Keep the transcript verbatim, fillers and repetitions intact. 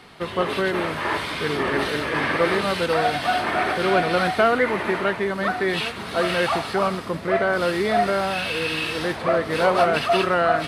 cuál fue el, el, el, el problema, pero, pero bueno, lamentable porque prácticamente hay una destrucción completa de la vivienda, el, el hecho de que el agua escurra en